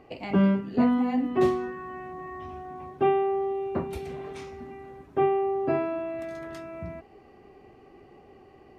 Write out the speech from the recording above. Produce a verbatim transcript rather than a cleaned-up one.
and left hand.